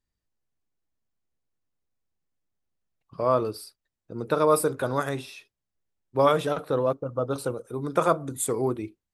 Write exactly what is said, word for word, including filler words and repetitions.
خالص. المنتخب اصلا كان وحش، بقى وحش اكتر واكتر، بقى بيخسر المنتخب السعودي.